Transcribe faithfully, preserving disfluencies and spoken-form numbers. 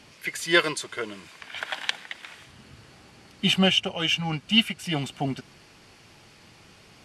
fixieren zu können. Ich möchte euch nun die Fixierungspunkte